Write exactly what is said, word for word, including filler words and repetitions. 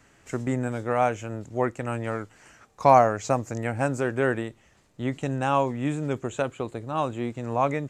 after being in a garage and working on your car or something, your hands are dirty, you can now, using the perceptual technology, you can log in